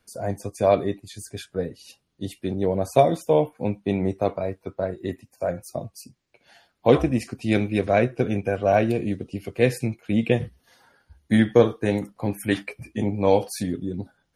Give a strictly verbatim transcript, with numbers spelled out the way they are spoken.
ein sozialethisches Gespräch. Ich bin Jonas Sagersdorf und bin Mitarbeiter bei Ethik dreiundzwanzig. Heute diskutieren wir weiter in der Reihe über die vergessenen Kriege, über den Konflikt in Nordsyrien.